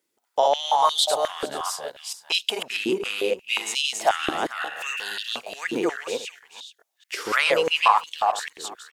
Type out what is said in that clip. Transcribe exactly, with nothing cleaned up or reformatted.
almost upon us. It can be a busy time for leading coordinators, training officers,